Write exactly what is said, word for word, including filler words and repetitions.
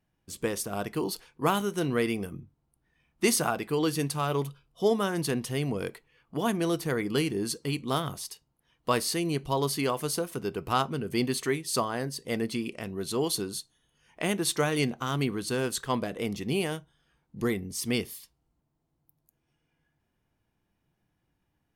best articles rather than reading them. This article is entitled Hormones and Teamwork, Why Military Leaders Eat Last, by Senior Policy Officer for the Department of Industry, Science, Energy and Resources, and Australian Army Reserves Combat Engineer, Bryn Smith.